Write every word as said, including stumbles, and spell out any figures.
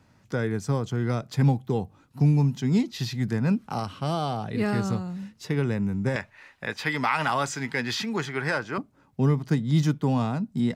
이래서 저희가 제목도 궁금증이 지식이 되는 아하 이렇게 야. 해서 책을 냈는데 책이 막 나왔으니까 이제 신고식을 해야죠. 오늘부터 이 주 동안 이